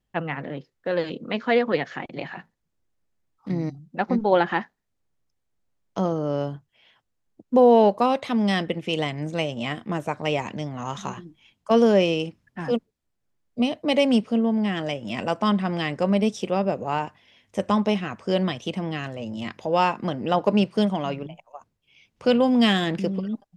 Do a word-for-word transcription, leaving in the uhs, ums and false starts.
ทำงานเลย ก็เลยไม่ค่อยได้คุยกับใครเลยค่ะอือืมมแล้วคุณโบล่ะคะเออโบก็ทำงานเป็นฟรีแลนซ์อะไรอย่างเงี้ยมาสักระยะหนึ่งแล้วอะค่ะอืมก็เลยเพื่อนค่ะไม่ไม่ได้มีเพื่อนร่วมงานอะไรอย่างเงี้ยแล้วตอนทำงานก็ไม่ได้คิดว่าแบบว่าจะต้องไปหาเพื่อนใหม่ที่ทำงานอะไรอย่างเงี้ยเพราะว่าเหมือนเราก็มีเพื่อนของเราอือยู่แล้วมอะเพื่อนร่วมงานอืคือเพื่อนม